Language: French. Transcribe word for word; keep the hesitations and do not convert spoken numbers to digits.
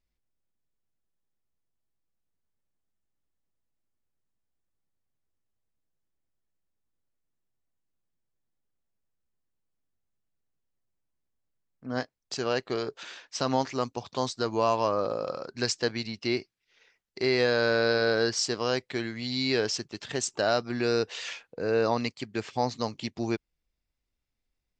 Ouais, c'est vrai que ça montre l'importance d'avoir euh, de la stabilité. Et euh, c'est vrai que lui, euh, c'était très stable euh, en équipe de France, donc il pouvait